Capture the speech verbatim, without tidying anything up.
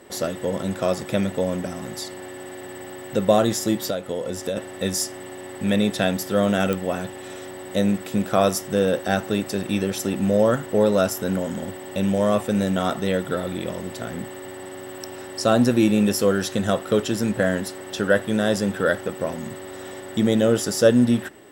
cycle and cause a chemical imbalance. The body's sleep cycle is, de- is many times thrown out of whack and can cause the athlete to either sleep more or less than normal, and more often than not, they are groggy all the time. Signs of eating disorders can help coaches and parents to recognize and correct the problem. You may notice a sudden decrease